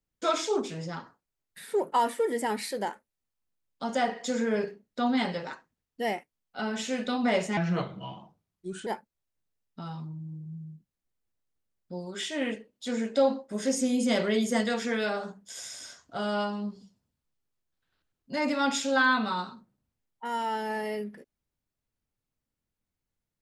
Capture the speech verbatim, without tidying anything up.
说数值项。数哦，数值项是的。哦，在就是东面对吧？对。呃，是东北三省吗？不是。嗯，不是，就是都不是新一线，也不是一线，就是，嗯、呃，那个地方吃辣吗？呃，